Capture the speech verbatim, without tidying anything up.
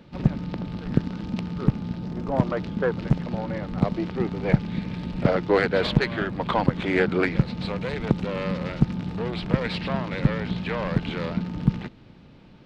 Come in. You go and make a statement and come on in. I'll be through to then. Uh, go ahead. That's Speaker McCormick. He had to leave. So, David, uh, Bruce very strongly urged George uh,